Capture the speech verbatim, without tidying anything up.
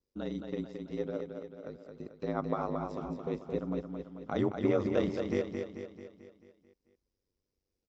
aí que a esteira tem a balança junto com a esteira, mas aí o peso da esteira